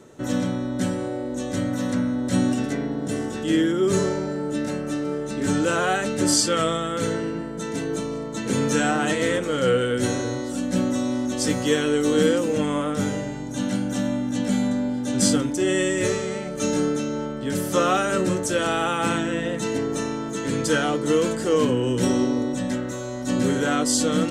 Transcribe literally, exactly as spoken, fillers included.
You, you're like the sun, and I am earth. Together we're one. And someday your fire will die, and I'll grow cold without sun.